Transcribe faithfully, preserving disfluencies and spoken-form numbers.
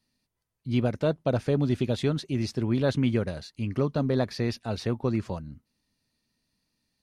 Llibertat per a fer modificacions i distribuir les millores, inclou també l'accés al seu codi font.